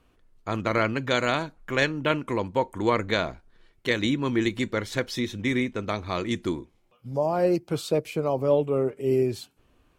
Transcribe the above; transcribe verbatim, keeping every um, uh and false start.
antara negara, klan, dan kelompok keluarga. Kelly memiliki persepsi sendiri tentang hal itu. My perception of elder is